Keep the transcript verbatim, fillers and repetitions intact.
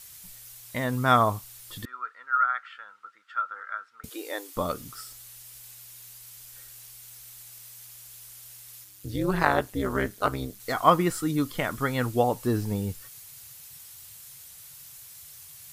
and mouth to do with interaction with each other as Mickey and Bugs. You had the original, I mean, obviously you can't bring in Walt Disney